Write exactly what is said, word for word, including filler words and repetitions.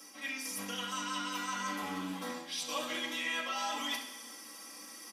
Христа, чтобы в небо уйти.